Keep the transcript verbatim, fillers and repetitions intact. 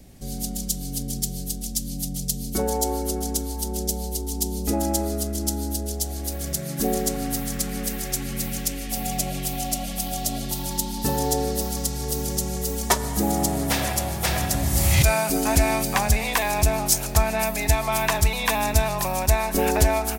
Mina, mina, mina, mina, mina, mina,